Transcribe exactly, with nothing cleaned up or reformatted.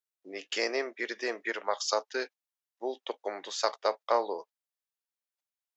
Никенин бирден бир максаты бул тукумду сактап калуу.